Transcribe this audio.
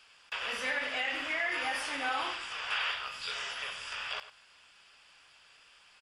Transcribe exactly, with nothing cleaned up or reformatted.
Is there an Ed here? Yes or no?